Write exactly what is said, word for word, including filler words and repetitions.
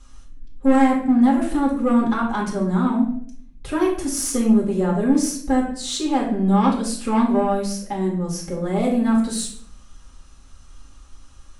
who had never felt grown up until now, tried to sing with the others, but she had not a strong voice and was glad enough to